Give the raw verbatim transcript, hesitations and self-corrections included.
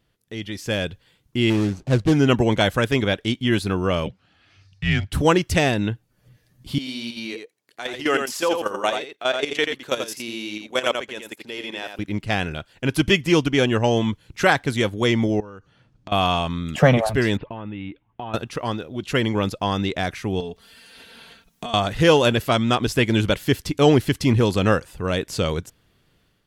A J said, is has been the number one guy for, I think, about eight years in a row. In twenty ten, he, uh, he earned silver, right, uh, A J, because he went up against the Canadian athlete in Canada. And it's a big deal to be on your home track because you have way more um, training experience runs. on the on, on the, with training runs on the actual uh, hill. And if I'm not mistaken, there's about fifteen, only fifteen hills on Earth, right? So it's